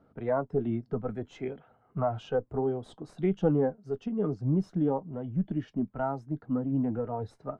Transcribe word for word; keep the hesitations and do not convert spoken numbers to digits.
Prijatelji, dober večer. Naše projevsko srečanje začenjam z mislijo na jutrišnji praznik Marijinega rojstva.